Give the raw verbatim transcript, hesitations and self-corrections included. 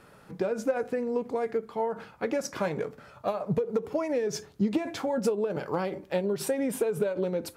Does that thing look like a car? I guess kind of. Uh, but the point is, you get towards a limit, right? And Mercedes says that limit's